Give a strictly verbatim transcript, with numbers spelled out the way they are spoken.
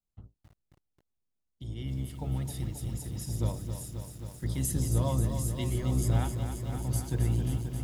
E ele ficou muito feliz em receber esses dólares, porque esses dólares ele ia usar para construir